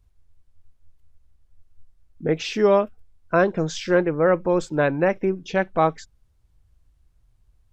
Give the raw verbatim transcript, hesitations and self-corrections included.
Make sure unconstrained variables non-negative checkbox